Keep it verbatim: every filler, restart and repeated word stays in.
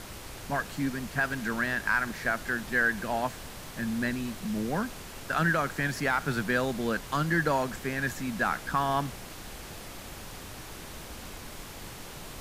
Mark Cuban, Kevin Durant, Adam Schefter, Jared Goff, and many more. The Underdog Fantasy app is available at underdog fantasy dot com.